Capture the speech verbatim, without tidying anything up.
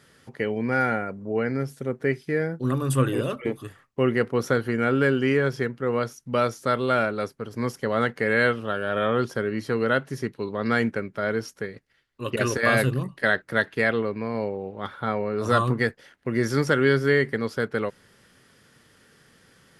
que una buena estrategia, ¿Una mensualidad o porque, qué? porque pues al final del día siempre vas, va a estar la, las personas que van a querer agarrar el servicio gratis y pues van a intentar este, Lo que ya lo sea pase, ¿no? cra- craquearlo, ¿no? O, ajá, o, o sea, Ajá. porque, porque si es un servicio así de que no sé, te lo